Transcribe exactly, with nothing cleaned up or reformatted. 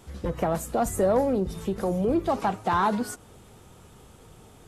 naquela situação em que ficam muito apartados.